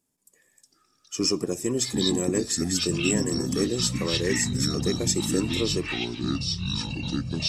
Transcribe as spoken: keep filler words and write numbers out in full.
Sus operaciones criminales se extendían en hoteles, cabarets, discotecas y centros de